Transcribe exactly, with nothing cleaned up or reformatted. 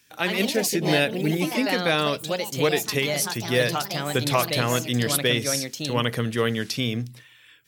I'm interested in that. When you think about what it takes to get the top talent in your space to want to come join your team,